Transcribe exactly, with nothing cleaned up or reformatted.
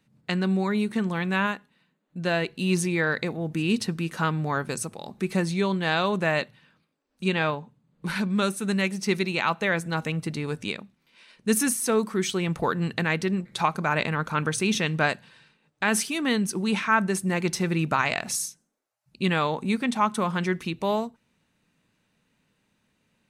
And the more you can learn that, the easier it will be to become more visible, because you'll know that, you know, most of the negativity out there has nothing to do with you. This is so crucially important, and I didn't talk about it in our conversation, but as humans, we have this negativity bias. You know, you can talk to a hundred people